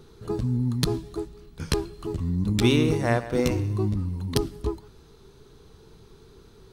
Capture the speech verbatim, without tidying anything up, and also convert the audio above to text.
Be happy.